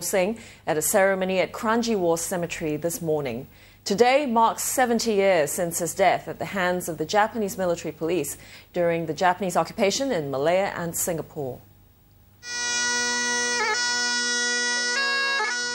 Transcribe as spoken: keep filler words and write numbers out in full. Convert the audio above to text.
Singh at a ceremony at Kranji War Cemetery this morning. Today marks seventy years since his death at the hands of the Japanese military police during the Japanese occupation in Malaya and Singapore.